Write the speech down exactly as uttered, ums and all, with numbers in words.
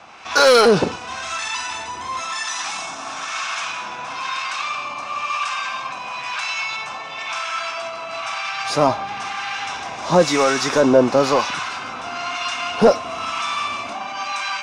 Ugh.さあ始まる時間なんだぞ。